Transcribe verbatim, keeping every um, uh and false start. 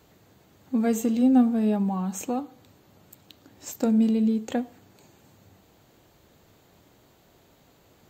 Вазелиновое масло сто миллилитров.